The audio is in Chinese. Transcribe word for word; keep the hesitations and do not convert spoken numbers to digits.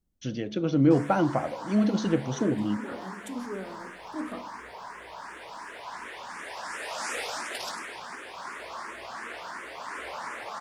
世界，这个是没有办法的，因为这个世界不是我们一个人，就是不可能。